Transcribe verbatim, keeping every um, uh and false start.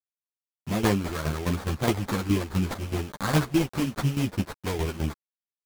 My name is Ryan. I want to say thank you for being listening, and as they continue to explore with me,